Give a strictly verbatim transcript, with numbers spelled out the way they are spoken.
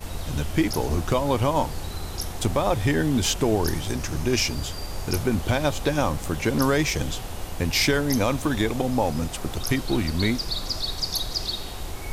and the people who call it home. It's about hearing the stories and traditions that have been passed down for generations and sharing unforgettable moments with the people you meet